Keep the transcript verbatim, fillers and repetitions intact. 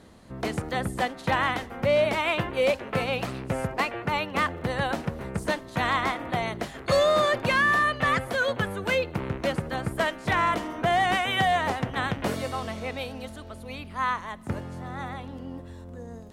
Mister Sunshine, bang, yeah, yeah. Smack bang, I love Sunshine Land. Ooh, you're my super sweet Mister Sunshine Man. I know you're gonna hear me in your super sweet hot sunshine.